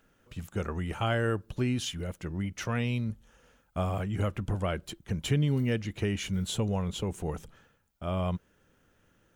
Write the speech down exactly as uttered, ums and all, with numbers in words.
You've got to rehire police. You have to retrain. Uh, you have to provide t- continuing education and so on and so forth. Um,